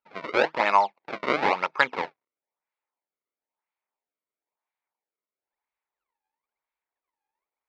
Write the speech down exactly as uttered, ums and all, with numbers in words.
Red panel on the printer.